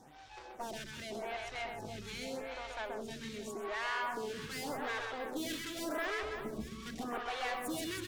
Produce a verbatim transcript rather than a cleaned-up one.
para aprender proyectos, alguna necesidad, pues la cualquier cosa, como ya tienes